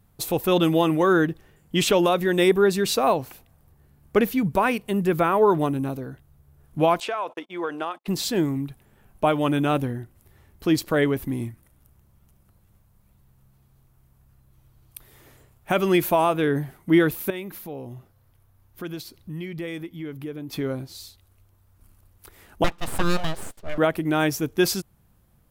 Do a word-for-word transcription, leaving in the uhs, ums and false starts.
It's fulfilled in one word, you shall love your neighbor as yourself. But if you bite and devour one another, watch out that you are not consumed by one another. Please pray with me. Heavenly Father, we are thankful for this new day that you have given to us. Like the psalmist, I recognize that this is